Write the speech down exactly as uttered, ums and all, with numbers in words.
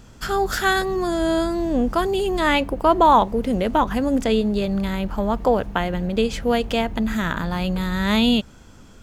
เข้าข้างมึงก็นี่ไงกูก็บอกกูถึงได้บอกให้มึงใจเย็นๆไงเพราะว่าโกรธไปมันไม่ได้ช่วยแก้ปัญหาอะไรไง